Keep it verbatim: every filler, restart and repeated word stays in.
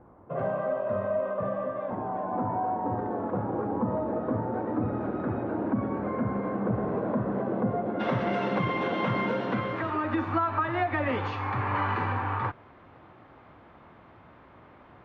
Владислав Олегович!